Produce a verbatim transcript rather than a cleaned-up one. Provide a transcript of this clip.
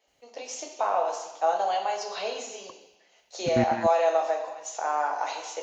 principal, assim, ela não é mais o reizinho, que é, agora ela vai começar a receber